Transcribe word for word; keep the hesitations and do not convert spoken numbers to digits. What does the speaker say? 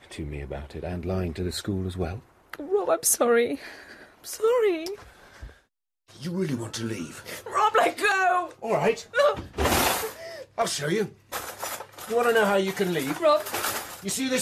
to me about it, and lying to the school as well. Rob, I'm sorry. I'm sorry. You really want to leave? Rob, let go! All right. I'll show you. You want to know how you can leave? Rob. You see this?